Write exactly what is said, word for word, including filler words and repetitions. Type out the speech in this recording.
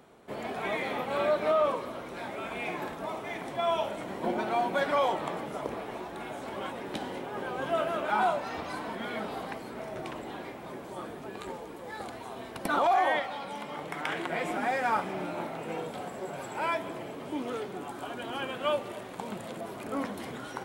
Esa era. ¡Ay!